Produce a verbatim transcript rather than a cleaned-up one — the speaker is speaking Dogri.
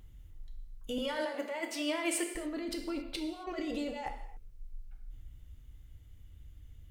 इ'यां लगदा ऐ जि'यां इस कमरे च कोई चूहा मरी गेदा ऐ।